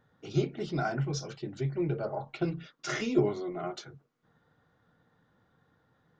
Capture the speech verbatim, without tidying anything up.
erheblichen Einfluss auf die Entwicklung der barocken Trio-Sonate.